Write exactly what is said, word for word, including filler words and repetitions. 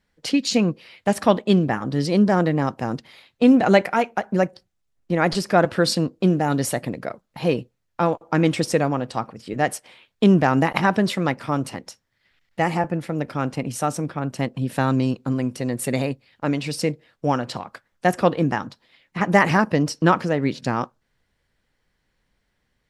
teaching, that's called inbound. There's inbound and outbound. Inbound, like I, I like, you know, I just got a person inbound a second ago. Hey, oh, I'm interested. I want to talk with you. That's inbound. That happens from my content. That happened from the content. He saw some content. He found me on LinkedIn and said, hey, I'm interested. Want to talk. That's called inbound. That happened not because I reached out.